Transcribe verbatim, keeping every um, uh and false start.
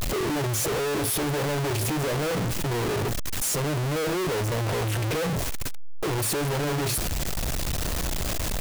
Son zaman geçtiği zaman sana ne oluyor o zaman konuşurken söz zaman geçti